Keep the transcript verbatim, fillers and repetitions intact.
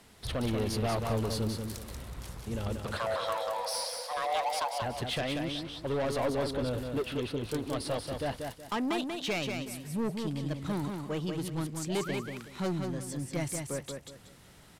twenty years of alcoholism, you know, I had to change, otherwise I was going to literally sort of drink myself to death. I met James walking in the park where he was once living, homeless and desperate.